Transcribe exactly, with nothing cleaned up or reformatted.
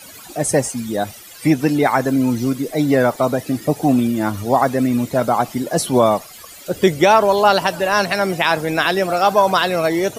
أساسية في ظل عدم وجود أي رقابة حكومية وعدم متابعة الأسواق. التجار والله لحد الآن احنا مش عارفين عليهم رقابة وما عليهم غيط.